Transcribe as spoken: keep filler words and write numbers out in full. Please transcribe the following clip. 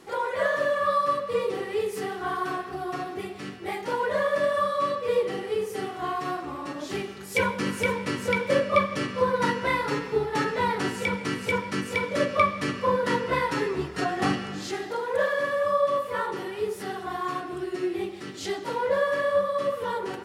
Dans le en pile, il sera cordé, mais dans le en pile, il sera rangé. Sion, sion, sion de bon pour la mère, pour la mère, sion, sion, sion de bon pour la mère Nicolas. Jetons-le aux flammes, il sera brûlé. Jetons-le aux flammes